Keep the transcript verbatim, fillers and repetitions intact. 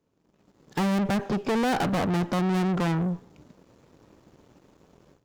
I am particular about my Tom Yam Goong.